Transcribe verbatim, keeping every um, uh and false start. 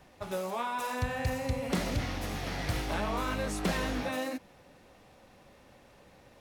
Otherwise, I wanna spend